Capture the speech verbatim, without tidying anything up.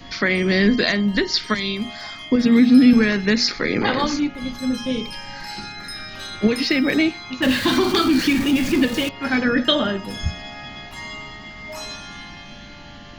frame is, and this frame was originally where this frame is. How long do you think it's gonna take? What'd you say, Brittany? I said, how long do you think it's gonna take for her to realize it?